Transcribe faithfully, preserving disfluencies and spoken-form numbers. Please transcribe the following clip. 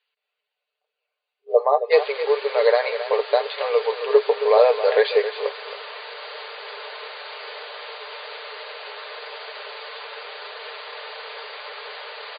La màfia ha tingut una gran importància en la cultura popular del darrer segle.